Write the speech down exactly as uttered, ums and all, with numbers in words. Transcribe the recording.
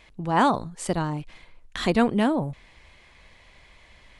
"Well," said I, "I don't know."